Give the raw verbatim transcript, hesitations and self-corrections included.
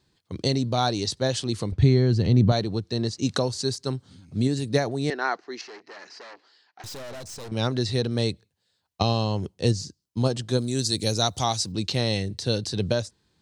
from anybody, especially from peers or anybody within this ecosystem of music that we in. I appreciate that. So I said, I'd say, man, I'm just here to make um, as much good music as I possibly can to to the best